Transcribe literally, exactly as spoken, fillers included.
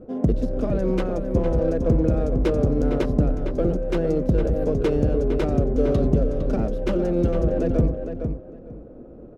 Bitches calling my phone like I'm locked up non-stop. From the plane to the fucking helicopter, yeah. Cops pulling up like I'm, like I'm